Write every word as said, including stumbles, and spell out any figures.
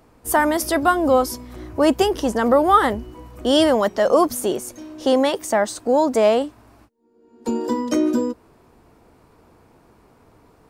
It's our Mister Bungles. We think he's number one. Even with the oopsies, he makes our school day